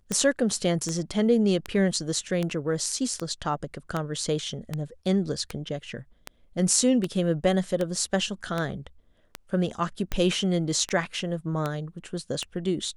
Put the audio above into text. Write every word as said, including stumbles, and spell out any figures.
The circumstances attending the appearance of the stranger were a ceaseless topic of conversation and of endless conjecture, and soon became a benefit of a special kind, from the occupation and distraction of mind which was thus produced.